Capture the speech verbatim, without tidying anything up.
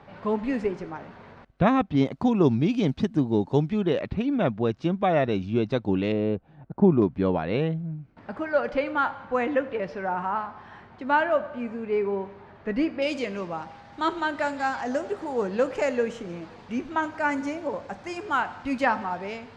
ဂုဏ်ပြုစေချင်ပါတယ်ဒါအပြင်အခုလိုမိခင်ဖြစ်သူကိုဂုဏ်ပြုတဲ့အထိမ်းအမှတ်ပွဲကျင်းပရတဲ့ရည်ရွယ်ချက်ကိုလည်းအခုလိုပြောပါတယ်အခုလိုအထိမ်းအမှတ်ပွဲလုပ်တယ်ဆိုတာဟာကျမတို့ပြည်သူတွေကိုသတိပေးခြင်းလို့ပါမှန်မှန်ကန်ကန်အလုပ်တစ်ခုကိုလုပ်ခဲ့လို့ရှိရင်ဒီမှန်ကန်ခြင်းကိုအသိအမှတ်ပြုကြမှာပဲ